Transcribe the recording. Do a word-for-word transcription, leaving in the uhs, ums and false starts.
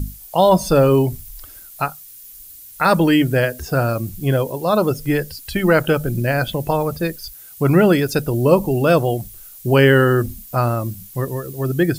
also, I, I believe that, um, you know, a lot of us get too wrapped up in national politics when really it's at the local level where, um, where, where, where the biggest